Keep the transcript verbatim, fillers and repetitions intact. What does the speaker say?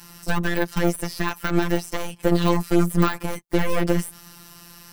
So better place to shop for Mother's Day than Whole Foods Market. They're your dis-